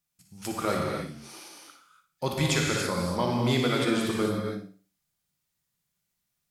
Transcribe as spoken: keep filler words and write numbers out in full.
w Ukrainie. Odbicie Chersonu. Mam, miejmy nadzieję, że to będzie